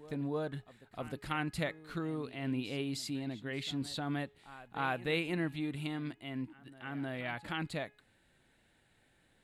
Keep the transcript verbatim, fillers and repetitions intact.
Nathan Wood of the Contact Crew and the A E C Integration Summit. Uh, they interviewed him and on the uh, Contact